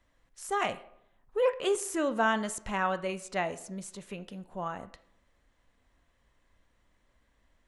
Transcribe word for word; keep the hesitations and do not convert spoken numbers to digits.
Say, where is Sylvanus Power these days? Mister Fink inquired.